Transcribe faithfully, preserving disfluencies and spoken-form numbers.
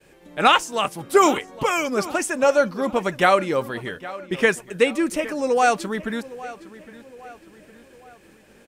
And Ocelots will do it! Boom! Let's place another group of Agouti over here. Because they do take a little while to reproduce.